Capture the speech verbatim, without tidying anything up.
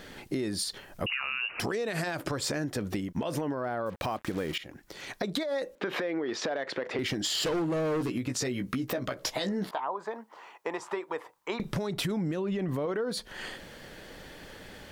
is three and a half percent of the Muslim or Arab population. I get the thing where you set expectations so low that you could say you beat them, but ten thousand in a state with eight point two million voters?